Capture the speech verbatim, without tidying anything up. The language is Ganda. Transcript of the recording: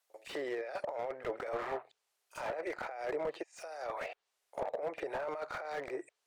omupiira omuddugavu alabika ali mu kisaawe okumpi n'amaka ge.